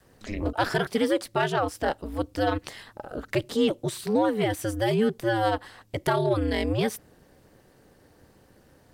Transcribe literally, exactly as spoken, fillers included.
климата. Охарактеризуйте, пожалуйста, вот какие условия создают эталонное место